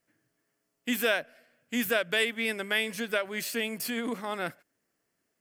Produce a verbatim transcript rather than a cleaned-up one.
He's that, he's that baby in the manger that we sing to on a